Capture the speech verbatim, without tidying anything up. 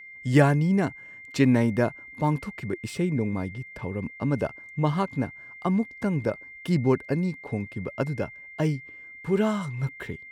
ꯌꯥꯟꯅꯤꯅ ꯆꯦꯟꯅꯥꯏꯗ ꯄꯥꯡꯊꯣꯛꯈꯤꯕ ꯏꯁꯩ-ꯅꯣꯡꯃꯥꯏꯒꯤ ꯊꯧꯔꯝ ꯑꯃꯗ ꯃꯍꯥꯛꯅ ꯑꯃꯨꯛꯇꯪꯗ ꯀꯤꯕꯣꯔꯗ ꯑꯅꯤ ꯈꯣꯡꯈꯤꯕ ꯑꯗꯨꯗ ꯑꯩ ꯄꯨꯔꯥ ꯉꯛꯈ꯭ꯔꯦ꯫